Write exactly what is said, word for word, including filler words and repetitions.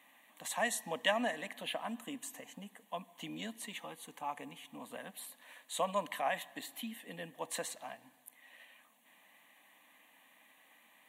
Das heißt, moderne elektrische Antriebstechnik optimiert sich heutzutage nicht nur selbst, sondern greift bis tief in den Prozess ein.